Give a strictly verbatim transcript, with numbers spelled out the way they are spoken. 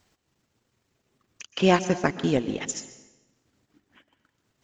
¿Qué haces aquí, Elías?